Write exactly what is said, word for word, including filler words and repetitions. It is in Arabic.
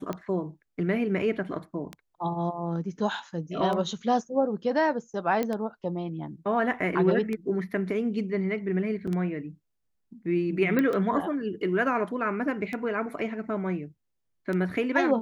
الأطفال، الملاهي المائية بتاعت الأطفال. اه دي تحفة، دي انا اه بشوف لها صور وكده، بس ببقى عايزة اروح كمان يعني. اه لا الولاد عجبتني. بيبقوا مستمتعين جدا هناك بالملاهي اللي في المية دي. بي- مم. بيعملوا هم لا. اصلا الولاد على طول عامة بيحبوا يلعبوا في اي حاجة فيها مية. فما تخيلي بقى ايوه